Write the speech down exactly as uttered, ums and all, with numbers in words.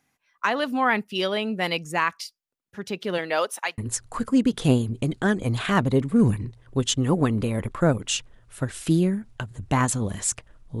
I live more on feeling than exact particular notes. I quickly became an uninhabited ruin, which no one dared approach for fear of the basilisk